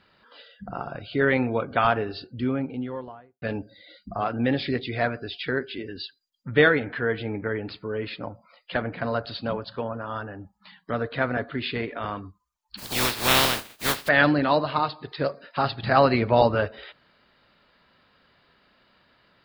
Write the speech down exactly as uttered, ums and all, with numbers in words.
uh, hearing what God is doing in your life. And uh, the ministry that you have at this church is very encouraging and very inspirational. Kevin kind of lets us know what's going on. And Brother Kevin, I appreciate um, you as well and your family and all the hospital- hospitality of all the